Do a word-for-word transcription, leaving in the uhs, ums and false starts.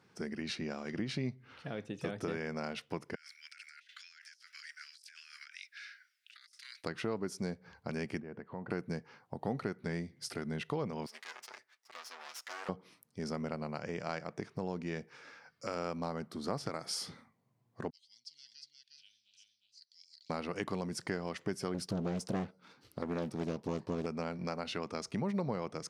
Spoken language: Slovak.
To je Gríši. Ahoj Gríši. Čaute, čaute. Toto je náš podcast Moderná škola, kde sa bavíme o vzdelávaní. Tak všeobecne a niekedy aj tak konkrétne o konkrétnej strednej škole novovznikajúcej, ktorá sa volá Skyro, je zameraná na á í a technológie. Máme tu zase raz Robo, nášho ekonomického špecialistu, majstra, aby nám to vedel povedať na, na naše otázky. Možno moje otázky.